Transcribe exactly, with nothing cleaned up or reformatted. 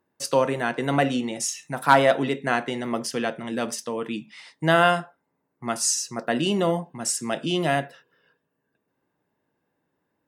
story natin na malinis, na kaya ulit natin na magsulat ng love story na mas matalino, mas maingat,